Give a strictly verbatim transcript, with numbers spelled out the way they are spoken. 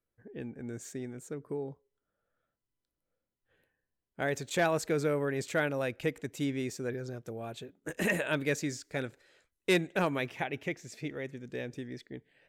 in, in this scene. That's so cool. All right, so Chalice goes over and he's trying to like kick the T V so that he doesn't have to watch it. I guess he's kind of in. Oh my God, he kicks his feet right through the damn T V screen.